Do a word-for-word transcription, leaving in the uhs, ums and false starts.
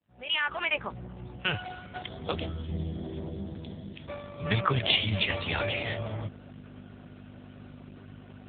मेरी आंखों में देखो। ओके। बिल्कुल झील जैसी आंखें हैं।